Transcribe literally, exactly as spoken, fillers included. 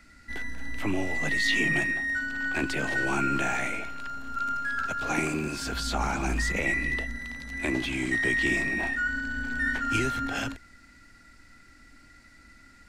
from all that is human, until one day the plains of silence end and you begin. You've purpose.